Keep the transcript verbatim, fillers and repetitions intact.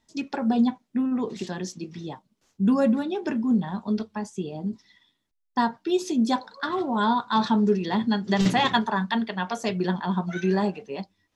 diperbanyak dulu gitu, harus dibiak. Dua-duanya berguna untuk pasien, tapi sejak awal alhamdulillah, dan saya akan terangkan kenapa saya bilang alhamdulillah gitu ya.